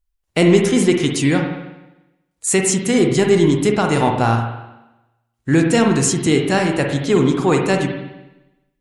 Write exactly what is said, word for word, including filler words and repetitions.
Elle maîtrise l'écriture. Cette cité est bien délimitée par des remparts. Le terme de cité-État est appliqué au micro-État du